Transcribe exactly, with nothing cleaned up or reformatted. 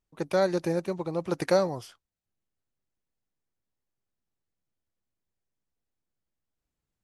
¿Qué tal? Ya tenía tiempo que no platicábamos.